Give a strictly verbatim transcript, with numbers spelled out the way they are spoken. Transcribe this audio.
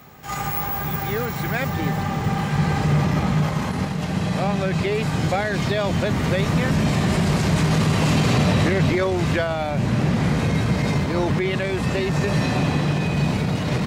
Keep using some empties. On location, Firesdale, Pennsylvania. Here's the old, uh, the old B and O station.